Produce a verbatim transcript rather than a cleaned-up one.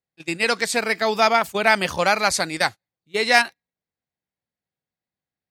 el dinero que se recaudaba fuera a mejorar la sanidad. Y ella